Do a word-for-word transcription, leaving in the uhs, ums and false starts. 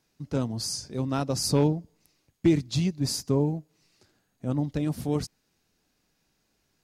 Cantamos, eu nada sou, perdido estou, eu não tenho força.